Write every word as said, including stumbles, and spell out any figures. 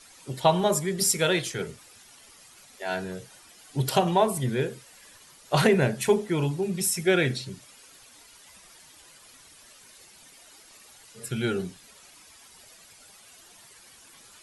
Utanmaz gibi bir sigara içiyorum. Yani utanmaz gibi aynen çok yoruldum bir sigara içeyim. Hatırlıyorum.